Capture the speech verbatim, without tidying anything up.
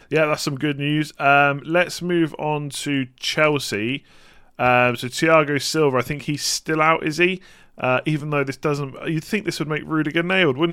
Yeah, that's some good news. Um, let's move on to Chelsea. Um, so Thiago Silva, I think he's still out, is he? Uh, even though this doesn't, you'd think this would make Rudiger nailed, wouldn't